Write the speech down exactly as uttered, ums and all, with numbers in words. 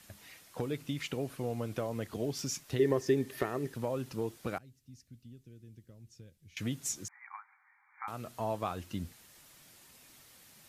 Kollektivstrafen momentan ein grosses Thema sind, Fangewalt, wo breit diskutiert wird in der ganzen Schweiz. Fananwältin.